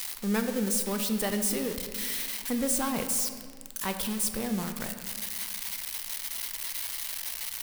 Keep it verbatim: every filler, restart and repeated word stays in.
Remember the misfortunes that ensued. And besides, I can't spare Margaret.